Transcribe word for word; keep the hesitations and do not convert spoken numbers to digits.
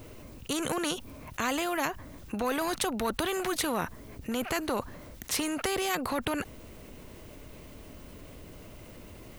ᱤᱧ ᱩᱱᱤ ᱟᱞᱮ ᱚᱲᱟᱜ ᱵᱚᱞᱚ ᱦᱚᱪᱚ ᱵᱚᱛᱚᱨᱤᱧ ᱵᱩᱡᱷᱟᱹᱣᱟ᱾ ᱱᱮᱛᱟᱨ ᱫᱚ ᱪᱤᱱᱛᱟᱹ ᱨᱮᱭᱟᱜ ᱜᱷᱚᱴᱚᱱᱟ